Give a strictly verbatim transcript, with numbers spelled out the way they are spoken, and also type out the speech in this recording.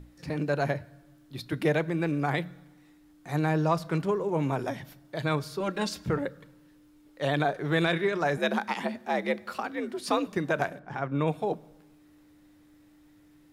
Then that I used to get up in the night, and I lost control over my life. And I was so desperate. And I, when I realized that I, I get caught into something that I have no hope,